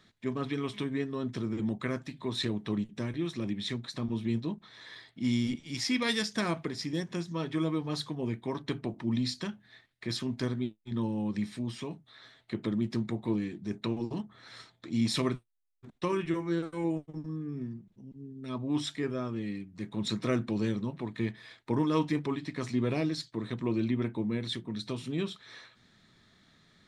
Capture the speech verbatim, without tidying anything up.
Yo más bien lo estoy viendo entre democráticos y autoritarios, la división que estamos viendo. Y, y sí, vaya, esta presidenta, es más, yo la veo más como de corte populista, que es un término difuso que permite un poco de, de todo. Y sobre todo yo veo un- una búsqueda de, de concentrar el poder, ¿no? Porque por un lado tiene políticas liberales, por ejemplo, de libre comercio con Estados Unidos,